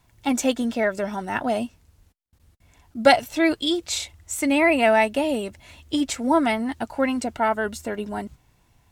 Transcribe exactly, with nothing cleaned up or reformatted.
and taking care of their home that way. But through each scenario I gave, each woman, according to Proverbs thirty-one,